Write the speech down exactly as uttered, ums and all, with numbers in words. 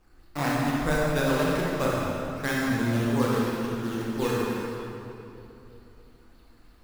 And press that electric button, transmitting the word to be recorded.